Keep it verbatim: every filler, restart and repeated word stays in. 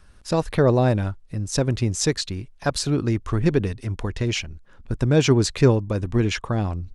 South Carolina, in seventeen sixty, absolutely prohibited importation, but the measure was killed by the British Crown